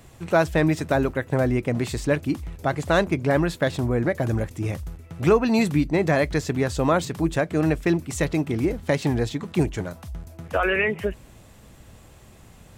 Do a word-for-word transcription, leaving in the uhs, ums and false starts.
Class family से ताल्लुक रखने वाली एक एम्बिशियस लड़की पाकिस्तान के ग्लैमरस फैशन वर्ल्ड में कदम रखती है। ग्लोबल न्यूज बीट ने डायरेक्टर सबिया सोमार से पूछा कि उन्होंने फिल्म की सेटिंग के लिए फैशन इंडस्ट्री को क्यों चुना। टॉलरेंस